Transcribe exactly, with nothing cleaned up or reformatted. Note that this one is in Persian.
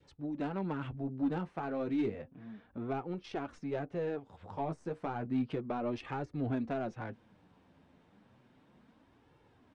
بودن و محبوب بودن فراریه ام. و اون شخصیت خاص فردی که براش هست مهمتر از هر